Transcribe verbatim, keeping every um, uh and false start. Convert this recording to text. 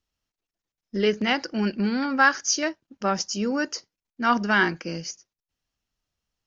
Lit net oan it moarn wachtsje, watst hjoed noch dwaan kinst.